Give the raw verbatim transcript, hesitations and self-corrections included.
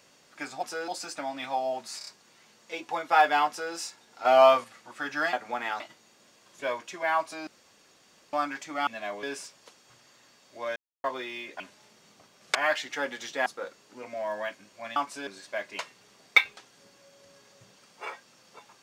because the whole system only holds eight point five ounces of refrigerant at one ounce. So two ounces, under two ounces, and then I would, this was probably, I actually tried to just add, but a little more went one ounce. I was expecting.